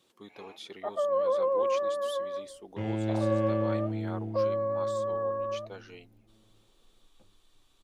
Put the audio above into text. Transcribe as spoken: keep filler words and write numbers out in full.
испытывать серьезную озабоченность в связи с угрозой, создаваемой оружием массового уничтожения.